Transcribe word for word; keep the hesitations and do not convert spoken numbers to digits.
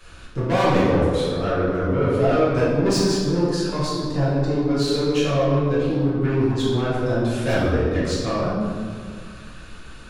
The bombing officer, I remember, vowed that Missus Blake's hospitality was so charming that he would bring his wife and family next time.